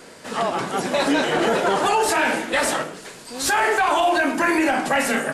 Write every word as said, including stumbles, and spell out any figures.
Oh. Wilson! Yes, sir. Search the hold and bring me the prisoner.